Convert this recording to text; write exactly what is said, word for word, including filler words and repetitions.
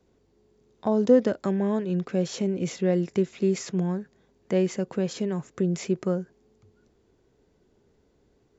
Although the amount in question is relatively small, there is a question of principle.